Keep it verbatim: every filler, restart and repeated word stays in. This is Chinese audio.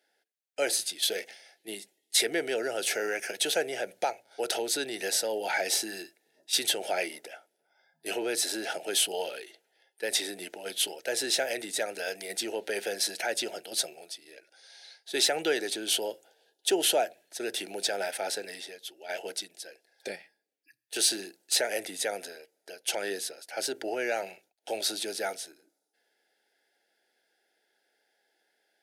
二十几岁，你前面没有任何 track record， 就算你很棒，我投资你的时候我还是心存怀疑的，你会不会只是很会说而已，但其实你不会做。但是像 Andy 这样的年纪或辈分是他已经有很多成功经验了，所以相对的就是说，就算这个题目将来发生了一些阻碍或竞争，对，就是像 Andy 这样的的创业者，他是不会让公司就这样子